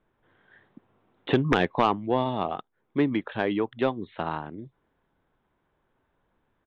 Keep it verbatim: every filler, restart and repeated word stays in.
ฉันหมายความว่าไม่มีใครยกย่องศาล